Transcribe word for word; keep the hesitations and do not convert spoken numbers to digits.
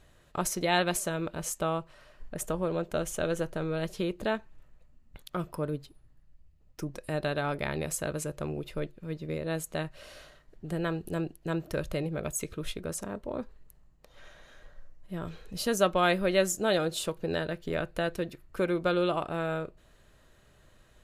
Az, hogy elveszem ezt a, ezt a hormont a szervezetemből egy hétre, akkor úgy tud erre reagálni a szervezetem úgy, hogy, hogy vérez, de, de nem, nem, nem történik meg a ciklus igazából. Ja, és ez a baj, hogy ez nagyon sok mindenre kijött, tehát, hogy körülbelül a, a,